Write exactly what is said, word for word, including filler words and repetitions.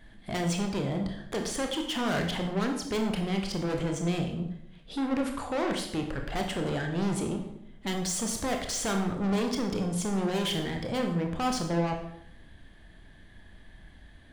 as he did, that such a charge had once been connected with his name, he would of course be perpetually uneasy, and suspect some latent insinuation at every possible opportunity.